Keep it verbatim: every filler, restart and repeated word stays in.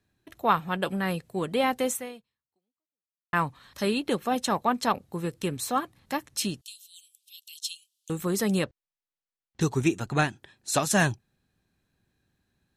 Kết quả hoạt động này của đê a tê xê nào thấy được vai trò quan trọng của việc kiểm soát các chỉ tiêu vốn và tài chính đối với doanh nghiệp. Thưa quý vị và các bạn, rõ ràng